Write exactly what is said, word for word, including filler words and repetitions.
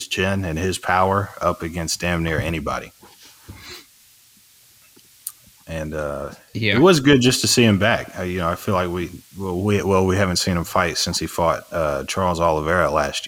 chin and his power up against damn near anybody. And uh, yeah. it was good just to see him back. Uh, you know, I feel like we well, we well we haven't seen him fight since he fought uh, Charles Oliveira last